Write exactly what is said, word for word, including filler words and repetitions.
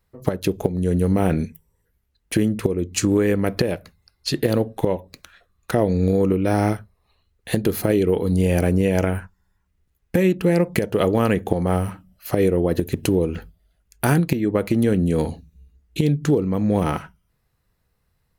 paco kom nyonyo man, cwiny twol ocwe matek ci en okok ka ongulo la ento Fairo onyero anyera. Pe itwero keto awano i koma, Fairo waco ki twol. An kiyuba ki nyonyo, in twol mamwa.